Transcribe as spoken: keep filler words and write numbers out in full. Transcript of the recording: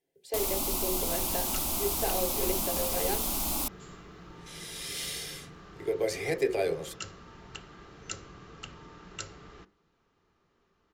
Selkeästi tuntuu, että nyt sä oot ylittänyt rajan. Eikö mä olisin heti tajunnut.